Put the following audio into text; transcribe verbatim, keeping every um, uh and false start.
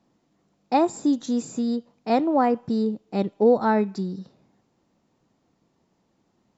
S C G C N Y P and O R D